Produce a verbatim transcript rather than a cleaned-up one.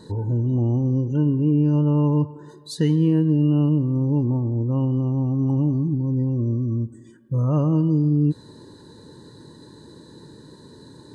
سيدنا مولانا محمد وآله